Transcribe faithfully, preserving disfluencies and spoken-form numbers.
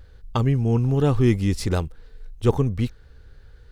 আমি মনমরা হয়ে গিয়েছিলাম যখন বিক্রেতা